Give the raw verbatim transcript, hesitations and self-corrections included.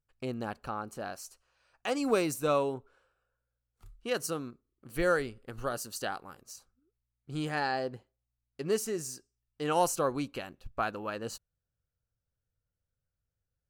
in that contest. Anyways, though, he had some very impressive stat lines. He had, and this is an All-Star weekend, by the way. This